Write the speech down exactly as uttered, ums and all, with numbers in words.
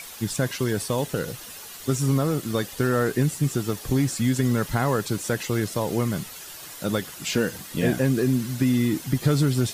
you sexually assault her. This is another, like, there are instances of police using their power to sexually assault women. Uh, like, sure, yeah. And, and, and the, because there's this